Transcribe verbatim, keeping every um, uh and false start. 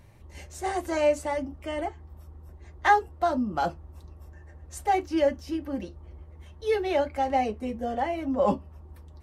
サザエさんからアンパンマン、スタジオジブリ、夢を叶えてドラえもん。